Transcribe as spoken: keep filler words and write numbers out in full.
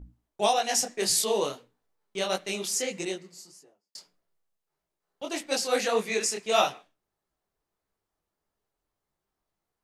Cola nessa pessoa que ela tem o segredo do sucesso. Quantas pessoas já ouviram isso aqui, ó?